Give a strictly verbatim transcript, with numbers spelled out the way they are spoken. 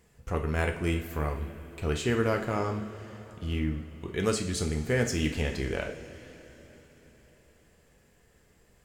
programmatically from kelly shaver dot com. You, unless you do something fancy, you can't do that.